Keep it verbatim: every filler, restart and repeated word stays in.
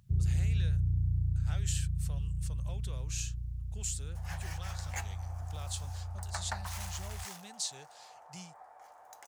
dat hele huis van, van auto's, kosten, moet je omlaag gaan brengen. In plaats van, want er zijn gewoon zoveel mensen die